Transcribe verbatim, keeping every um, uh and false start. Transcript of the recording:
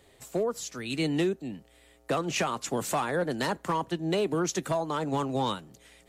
fourth Street in Newton. Gunshots were fired, and that prompted neighbors to call nine one one.